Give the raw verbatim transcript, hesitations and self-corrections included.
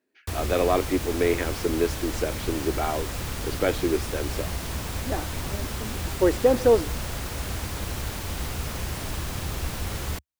uh, that a lot of people may have some misconceptions about, especially with stem cells. Yeah, for stem cells,